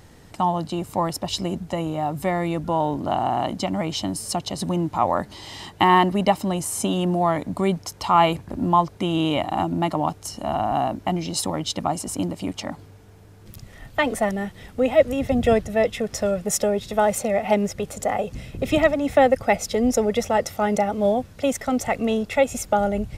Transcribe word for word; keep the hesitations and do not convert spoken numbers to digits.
technology for especially the uh, variable uh, generations such as wind power. And we definitely see more grid type multi-megawatt uh, uh, energy storage devices in the future. Thanks, Anna. We hope that you've enjoyed the virtual tour of the storage device here at Hemsby today. If you have any further questions or would just like to find out more, please contact me, Tracy Sparling,